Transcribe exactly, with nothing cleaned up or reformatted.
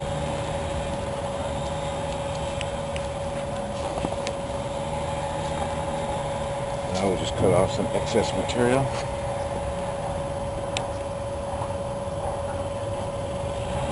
Now we'll just cut off some excess material.